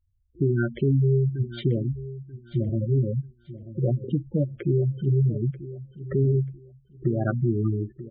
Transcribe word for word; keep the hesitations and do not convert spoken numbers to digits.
Ngat acel ngat aryo dok ki pot ki pyera abiro.